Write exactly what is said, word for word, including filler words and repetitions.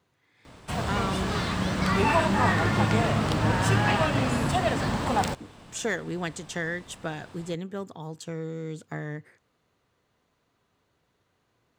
Sure, we went to church, but we didn't build altars or